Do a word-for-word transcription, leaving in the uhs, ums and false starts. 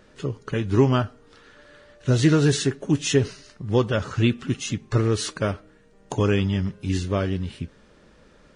To kaj druma, razilaze se kuće, voda hripljući prska korenjem izvaljenih i